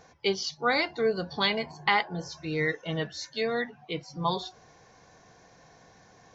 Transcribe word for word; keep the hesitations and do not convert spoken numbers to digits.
It spread through the planet's atmosphere and obscured its most